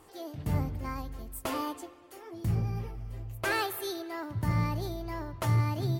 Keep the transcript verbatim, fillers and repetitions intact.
It look like it's magic. I see nobody, nobody.